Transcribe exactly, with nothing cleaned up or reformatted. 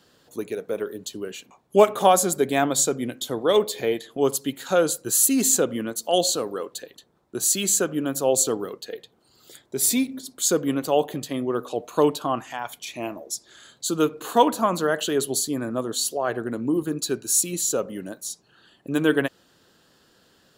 hopefully get a better intuition. What causes the gamma subunit to rotate? Well, it's because the C subunits also rotate. The C subunits also rotate. The C subunits all contain what are called proton half channels. So the protons are actually, as we'll see in another slide, are going to move into the C subunits, and then they're going to